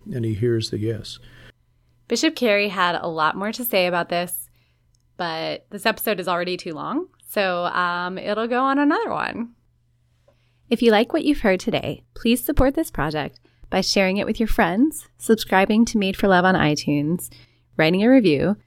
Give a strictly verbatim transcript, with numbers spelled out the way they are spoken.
and he hears the yes. Bishop Carey had a lot more to say about this, but this episode is already too long, so um, it'll go on another one. If you like what you've heard today, please support this project by sharing it with your friends, subscribing to Made for Love on iTunes, writing a review,